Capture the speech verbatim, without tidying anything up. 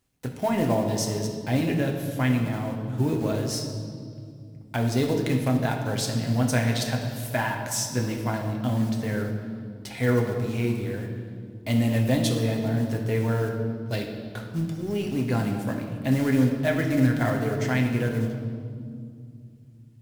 The point of all this is I ended up finding out who it was. I was able to confront that person, and once I had just had the facts, then they finally owned their terrible behavior. And then eventually I learned that they were like completely gunning for me, and they were doing everything in their power. They were trying to get other